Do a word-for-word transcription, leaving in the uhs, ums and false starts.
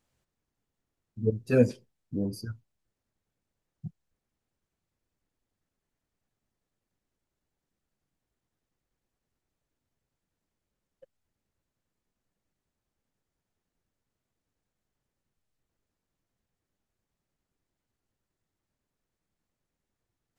Bien sûr, bien sûr.